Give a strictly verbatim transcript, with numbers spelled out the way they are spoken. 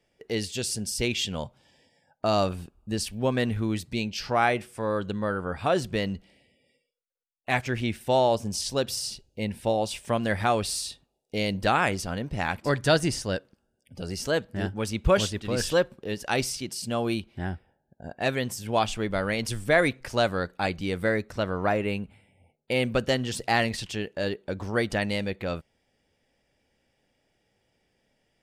is just sensational, of this woman who's being tried for the murder of her husband after he falls and slips and falls from their house and dies on impact. Or does he slip? Does he slip? Yeah. Was he pushed? Was he Did pushed? he slip? It's icy. It's snowy. Yeah. Uh, evidence is washed away by rain. It's a very clever idea, very clever writing, and but then just adding such a, a, a great dynamic of